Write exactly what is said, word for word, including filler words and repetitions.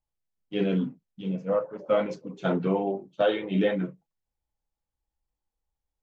y en, el, y en ese barco estaban escuchando Zion y Lennon.